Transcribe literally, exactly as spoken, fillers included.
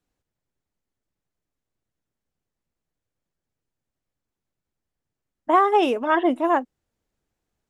ได้มาถึงขนาด